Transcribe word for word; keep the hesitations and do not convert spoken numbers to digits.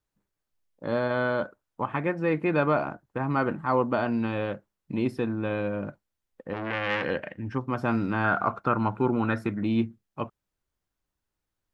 آه وحاجات زي كده بقى فاهمة. بنحاول بقى ن- نقيس ال آه، نشوف مثلا آه، أكتر موتور مناسب ليه.